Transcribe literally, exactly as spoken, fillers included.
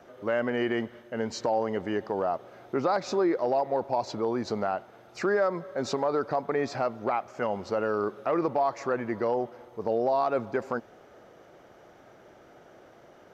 laminating, and installing a vehicle wrap. There's actually a lot more possibilities than that. three M and some other companies have wrap films that are out of the box ready to go with a lot of different